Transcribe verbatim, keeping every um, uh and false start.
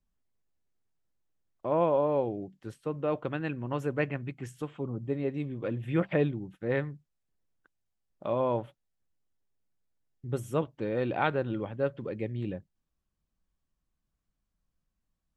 اه اه، وبتصطاد بقى، وكمان المناظر بقى جنبيك السفن والدنيا دي، بيبقى الفيو حلو، فاهم. اه بالظبط، القعدة لوحدها بتبقى جميلة.